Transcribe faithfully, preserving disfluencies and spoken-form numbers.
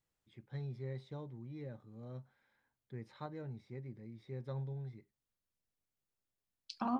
去喷一些消毒液和对擦掉你鞋底的一些脏东西。哦，